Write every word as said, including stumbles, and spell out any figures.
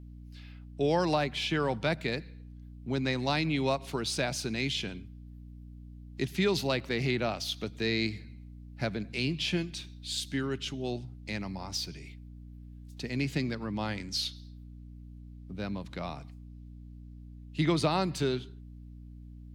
Or like Cheryl Beckett, when they line you up for assassination, it feels like they hate us, but they have an ancient spiritual animosity to anything that reminds them of God. He goes on to